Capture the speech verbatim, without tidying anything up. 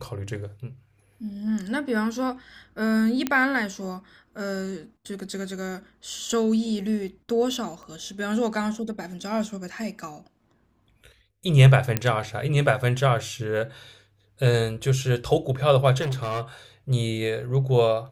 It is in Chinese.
考虑这个。嗯嗯，那比方说，嗯、呃，一般来说，呃，这个这个这个收益率多少合适？比方说，我刚刚说的百分之二十会不会太高？一年百分之二十啊，一年百分之二十，嗯，就是投股票的话，正常你如果